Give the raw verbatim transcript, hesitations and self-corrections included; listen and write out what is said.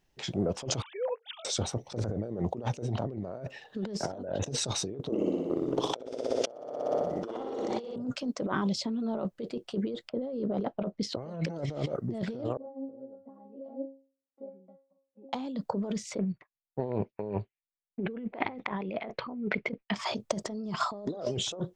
الأطفال شخصيات مختلفة تمامًا، وكل واحد لازم يتعامل معاه على بالضبط. أساس شخصيته ممكن تبقى علشان أنا ربيت الكبير كده، يبقى لأ ربّي الصغير آه، كده، لا، لا، لأ، ده غير أهل كبار السن. إمم، إمم. دول بقى تعليقاتهم بتبقى في حتّة تانية لأ، مش خالص. شرط